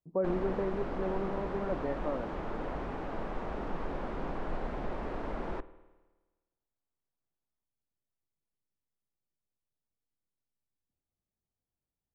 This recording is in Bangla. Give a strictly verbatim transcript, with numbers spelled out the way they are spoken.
সুপারভিশন টাইপের সিনেমাগুলো আমাকে ওরা দেখা হয়।